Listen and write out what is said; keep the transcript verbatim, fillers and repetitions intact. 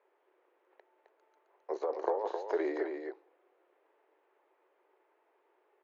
Запрос три.